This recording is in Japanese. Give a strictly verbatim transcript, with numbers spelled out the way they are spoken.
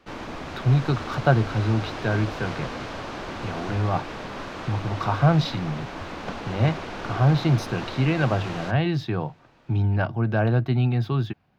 とにかく肩で風を切って歩いてたわけ。いや俺はもうこの下半身にね、下半身っつったら綺麗な場所じゃないですよ。みんなこれ誰だって人間そうですよ。